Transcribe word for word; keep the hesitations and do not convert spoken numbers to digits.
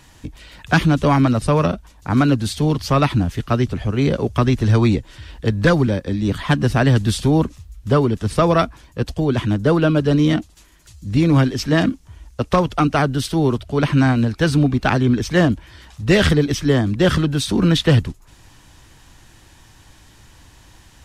احنا تو عملنا ثورة، عملنا دستور، تصالحنا في قضية الحرية وقضية الهوية. الدولة اللي يحدث عليها الدستور دولة الثورة تقول احنا دولة مدنية دينها الإسلام، الطوط أنت على الدستور تقول احنا نلتزموا بتعليم الإسلام، داخل الإسلام داخل الدستور نجتهدوا.